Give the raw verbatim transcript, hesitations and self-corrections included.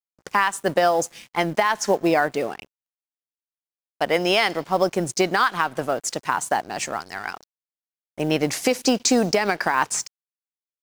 pass the bills, and that's what we are doing. But in the end, Republicans did not have the votes to pass that measure on their own. They needed fifty-two Democrats